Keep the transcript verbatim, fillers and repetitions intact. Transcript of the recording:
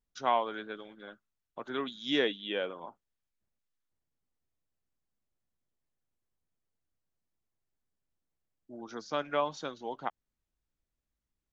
绍的这些东西。哦，这都是一页一页的吗？五十三张线索卡。